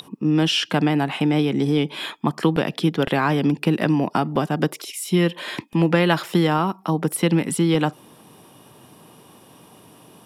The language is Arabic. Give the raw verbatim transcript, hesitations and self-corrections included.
مش كمان الحماية اللي هي مطلوبة أكيد والرعاية من كل أم وأب، وقتها بتصير مبالغ فيها أو بتصير مأزية